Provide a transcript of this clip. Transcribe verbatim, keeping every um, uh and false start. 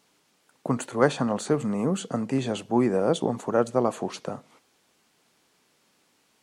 Construeixen els seus nius en tiges buides o en forats de la fusta.